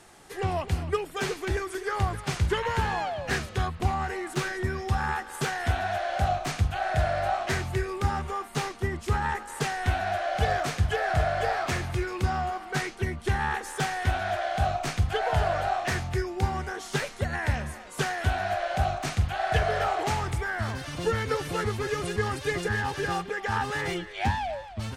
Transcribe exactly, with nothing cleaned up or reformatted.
Floor, new flavors for using yours. Come on! It's the parties where you accent. If you love a funky track, say yeah, yeah, yeah. If you love making cash, say come on. If you wanna shake your ass, say give me them horns now. Brand new flavors for using yours. D J L B R, Big Ali. Yeah.